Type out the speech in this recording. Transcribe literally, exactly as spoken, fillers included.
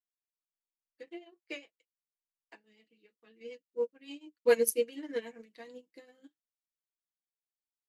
Creo que, a ver, yo cuál descubrí, bueno, sí vi la naranja mecánica.